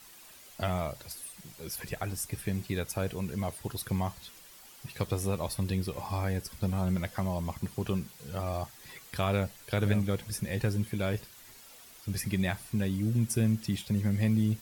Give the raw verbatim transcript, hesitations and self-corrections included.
Äh, das, es wird ja alles gefilmt jederzeit und immer Fotos gemacht. Ich glaube, das ist halt auch so ein Ding, so, oh, jetzt kommt dann einer mit einer Kamera und macht ein Foto. Und ja, gerade gerade ja. wenn die Leute ein bisschen älter sind vielleicht, so ein bisschen genervt von der Jugend sind, die ständig mit dem Handy